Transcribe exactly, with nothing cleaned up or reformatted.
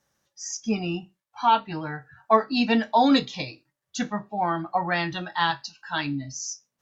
skinny, popular, or even own a cape to perform a random act of kindness.